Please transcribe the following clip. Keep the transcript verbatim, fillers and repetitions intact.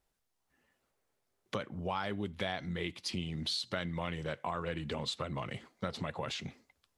But why would that make teams spend money that already don't spend money? That's my question.